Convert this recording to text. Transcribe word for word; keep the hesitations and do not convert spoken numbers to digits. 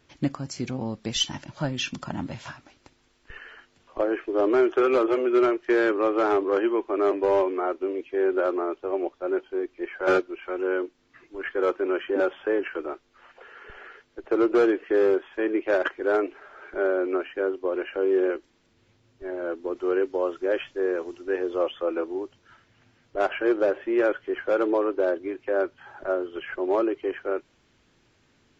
نکاتی رو بشنویم. خواهش میکنم بفرمایید. خواهش میکنم. من اینطور لازم میدونم که ابراز همراهی بکنم با مردمی که در مناطق مختلف کشور دچار مشکلات ناشی از سیل شدن. اطلاع دارید که سیلی که اخیراً ناشی از بارش‌های با دوره بازگشت حدود هزار ساله بود، بخش‌های وسیعی از کشور ما رو درگیر کرد، از شمال کشور